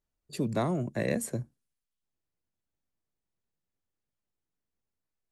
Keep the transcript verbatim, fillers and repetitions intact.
Till Dawn? É essa?